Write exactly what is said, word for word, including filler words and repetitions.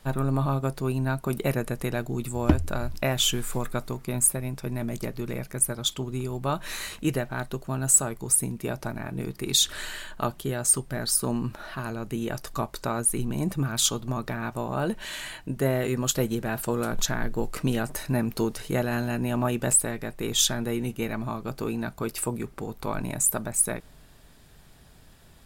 Árulom a hallgatóinknak, hogy eredetileg úgy volt az első forgatókönyv szerint, hogy nem egyedül érkezel a stúdióba. Ide vártuk volna Szajkó Szintia tanárnőt is, aki a Szuperszum háladíjat kapta az imént másodmagával, de ő most egyéb elfoglaltságok miatt nem tud jelen lenni a mai beszélgetésen, de én ígérem a hallgatóinknak, hogy fogjuk pótolni ezt a beszélgetést.